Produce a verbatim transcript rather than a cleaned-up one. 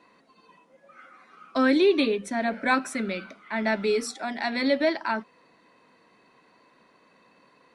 Early dates are approximate and are based on available archaeological evidence.